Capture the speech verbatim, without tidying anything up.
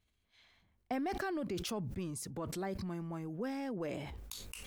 Emeka no dey chop beans but like moi moi well well.